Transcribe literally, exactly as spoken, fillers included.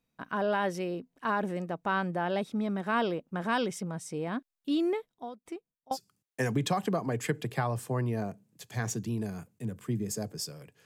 αλλάζει άρδιν τα πάντα, αλλά έχει μια μεγάλη, μεγάλη σημασία, είναι ότι... And we talked about my trip to California to Pasadena in a previous episode.